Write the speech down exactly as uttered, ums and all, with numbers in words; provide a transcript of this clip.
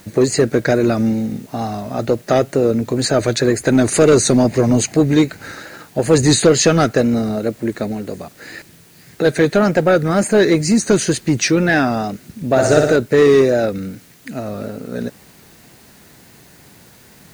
Poziție pe care l-am adoptat în Comisia Afaceri Externe fără să mă pronunț public au fost distorsionate în Republica Moldova. Referitor la întrebarea dumneavoastră, există suspiciunea bazată pe uh, uh,